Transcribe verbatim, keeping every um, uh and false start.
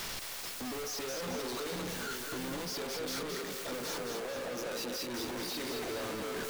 dosiye yarakozwe uyu munsi yafashwe arafungwa azashyikirizwa urukiko rwa mbere.